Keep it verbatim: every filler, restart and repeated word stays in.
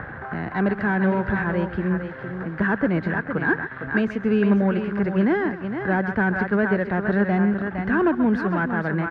ඇමරිකානු ප්‍රහාරයකින් ඝාතනයට ලක් වුණා. මේ සිදුවීම මූලික කරගෙන රාජතාන්ත්‍රිකව දෙරට අතර දැන් ඉතාමත් මුන්සුම් වාතාවරණයක්